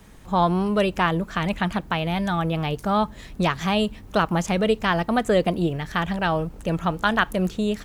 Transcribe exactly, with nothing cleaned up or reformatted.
พร้อมบริการลูกค้าในครั้งถัดไปแน่นอนยังไงก็อยากให้กลับมาใช้บริการแล้วก็มาเจอกันอีกนะคะทั้งเราเตรียมพร้อมต้อนรับเต็มที่ค่ะ